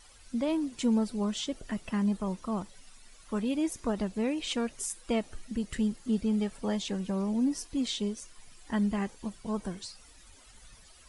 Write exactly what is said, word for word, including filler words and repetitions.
then you must worship a cannibal god, for it is but a very short step between eating the flesh of your own species and that of others.